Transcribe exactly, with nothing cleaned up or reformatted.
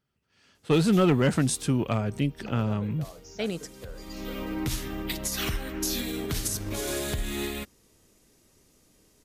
So this is another reference to, uh, I think... Um, they need to... It's hard to explain.